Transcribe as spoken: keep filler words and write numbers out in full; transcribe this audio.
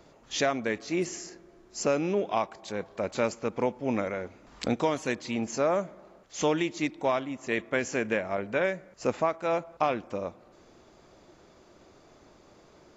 și am decis să nu accept această propunere. În consecință, solicit coaliției P S D-ALDE să facă altă